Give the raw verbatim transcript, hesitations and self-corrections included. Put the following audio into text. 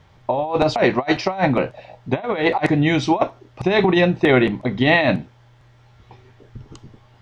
Oh, that's right, right triangle. That way I can use what? Pythagorean theorem again.